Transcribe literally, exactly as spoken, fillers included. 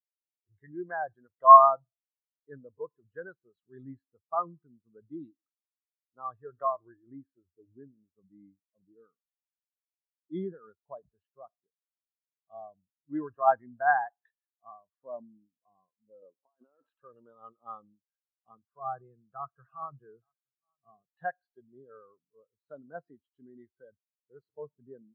And can you imagine if God, in the book of Genesis, released the fountains of the deep? Now here God releases the winds of the of the earth. Either is quite destructive. Um, we were driving back uh, from uh, the Fine Arts tournament on, on, on Friday, and Doctor Hodges uh, texted me or sent a message to me, and he said, there's supposed to be a,